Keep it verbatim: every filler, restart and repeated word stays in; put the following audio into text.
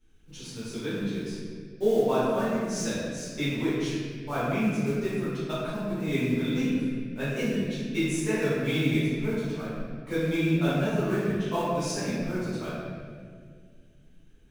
consciousness of images, or by finding a sense in which, by means of a different accompanying belief, an image, instead of meaning its prototype, can mean another image of the same prototype.